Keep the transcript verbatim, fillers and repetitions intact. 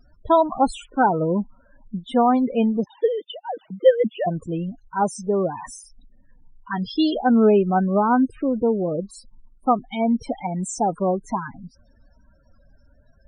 Tom Ostrello joined in the search as diligently as the rest, and he and Raymond ran through the woods from end to end several times.